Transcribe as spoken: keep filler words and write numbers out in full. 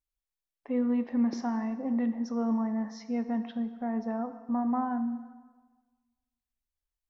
They leave him aside, and in his loneliness he eventually cries out, "Maman!"